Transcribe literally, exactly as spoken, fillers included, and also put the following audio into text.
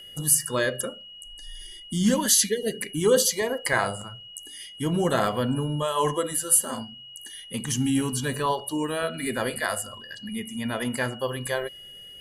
de bicicleta e eu a chegar a, e eu a chegar a casa. Eu morava numa urbanização em que os miúdos naquela altura ninguém estava em casa, aliás, ninguém tinha nada em casa para brincar.